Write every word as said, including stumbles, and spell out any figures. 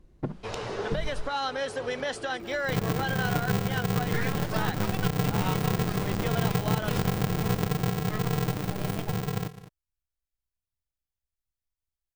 The biggest problem is that we missed on gearing. We're running out of R P M right here in the back. Um, we've given up a lot of...